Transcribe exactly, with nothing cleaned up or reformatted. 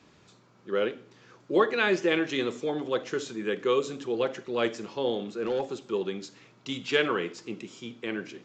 You ready? Organized energy in the form of electricity that goes into electric lights in homes and office buildings degenerates into heat energy.